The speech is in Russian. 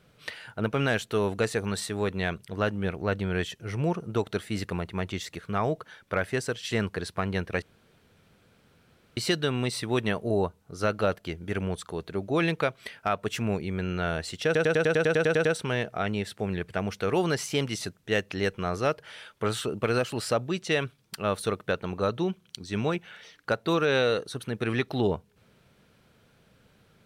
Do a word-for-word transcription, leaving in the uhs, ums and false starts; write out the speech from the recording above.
Напоминаю, что в гостях у нас сегодня Владимир Владимирович Жмур, доктор физико-математических наук, профессор, член-корреспондент России. Беседуем мы сегодня о загадке Бермудского треугольника. А почему именно сейчас, сейчас мы о ней вспомнили? Потому что ровно семьдесят пять лет назад произошло событие в сорок пятом году, зимой, которое, собственно, и привлекло